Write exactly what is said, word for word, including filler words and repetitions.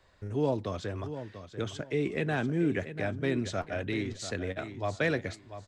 huoltoasema, jossa ei enää myydäkään bensaa ja diisseliä, vaan pelkästään